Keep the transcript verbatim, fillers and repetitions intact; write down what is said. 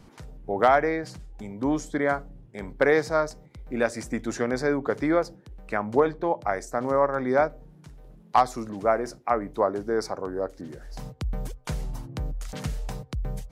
Hogares, industria, empresas y las instituciones educativas que han vuelto a esta nueva realidad a sus lugares habituales de desarrollo de actividades.